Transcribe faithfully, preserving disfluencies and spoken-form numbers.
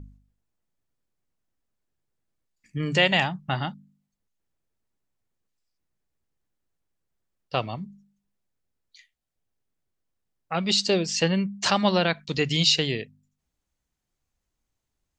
D N A. Aha, tamam. Abi işte senin tam olarak bu dediğin şeyi